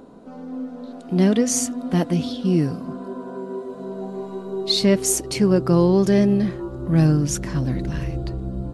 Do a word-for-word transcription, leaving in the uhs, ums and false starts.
Notice that the hue shifts to a golden rose-colored light.